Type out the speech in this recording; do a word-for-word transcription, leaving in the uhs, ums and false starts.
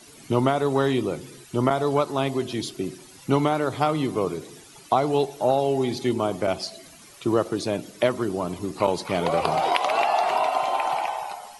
No matter where you live, no matter what language you speak, no matter how you voted, I will always do my best to represent everyone who calls Canada home.